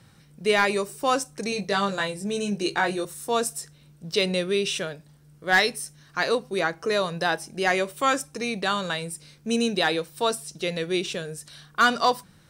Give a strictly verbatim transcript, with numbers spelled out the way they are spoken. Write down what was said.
They are your first three downlines, meaning they are your first generation, right? I hope we are clear on that. They are your first three downlines, meaning they are your first generations. And of